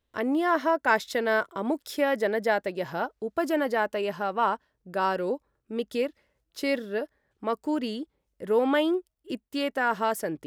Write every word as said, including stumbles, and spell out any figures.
अन्याः काश्चन अमुख्य जनजातयः उपजनजातयः वा गारो, मिकिर्, चिर्, मकुरी, रोंमै इत्येताः सन्ति।